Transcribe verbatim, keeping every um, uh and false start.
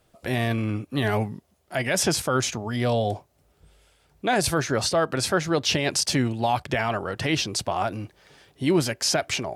in, you know, I guess his first real, not his first real start, but his first real chance to lock down a rotation spot. And he was exceptional.